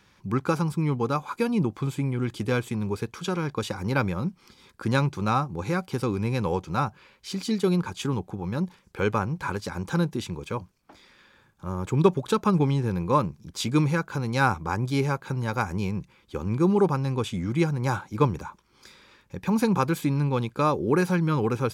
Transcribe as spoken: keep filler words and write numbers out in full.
물가 상승률보다 확연히 높은 수익률을 기대할 수 있는 곳에 투자를 할 것이 아니라면 그냥 두나 뭐 해약해서 은행에 넣어두나 실질적인 가치로 놓고 보면 별반 다르지 않다는 뜻인 거죠. 어, 좀 더 복잡한 고민이 되는 건 지금 해약하느냐 만기에 해약하느냐가 아닌 연금으로 받는 것이 유리하느냐 이겁니다. 평생 받을 수 있는 거니까 오래 살면 오래 살